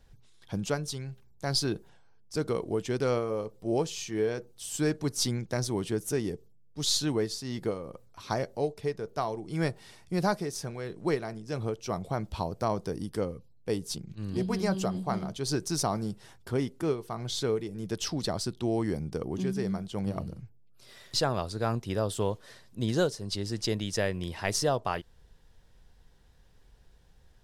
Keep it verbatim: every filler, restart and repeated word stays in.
很专精，但是这个我觉得博学虽不精，但是我觉得这也不失为是一个还 OK 的道路，因为因为它可以成为未来你任何转换跑道的一个背景，嗯、也不一定要转换啦、嗯，就是至少你可以各方涉猎，你的触角是多元的，我觉得这也蛮重要的。嗯、像老师刚刚提到说，你热忱其实是建立在你还是要把